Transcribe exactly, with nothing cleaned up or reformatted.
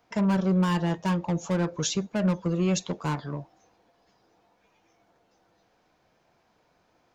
que m'arrimara tant com fora possible no podries tocar-lo.